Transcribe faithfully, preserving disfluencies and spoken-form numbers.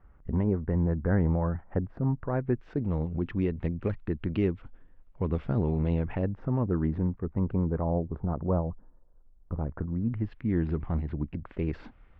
It may have been that Barrymore had some private signal which we had neglected to give, or the fellow may have had some other reason for thinking that all was not well, but I could read his fears upon his wicked face.